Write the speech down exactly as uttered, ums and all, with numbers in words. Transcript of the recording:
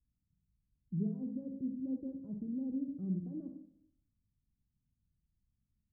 व्याज दर तितले चड आशिल्ले रीण आमकां नाका.